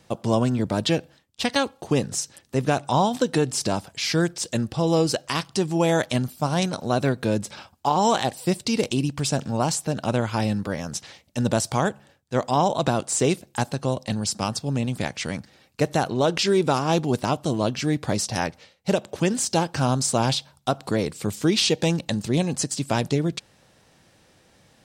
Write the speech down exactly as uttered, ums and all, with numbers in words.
Blowing your budget? Check out Quince. They've got all the good stuff, shirts and polos, activewear, and fine leather goods, all at fifty to eighty percent less than other high-end brands. And the best part? They're all about safe, ethical, and responsible manufacturing. Get that luxury vibe without the luxury price tag. Hit up quince.com slash upgrade for free shipping and three sixty-five day return.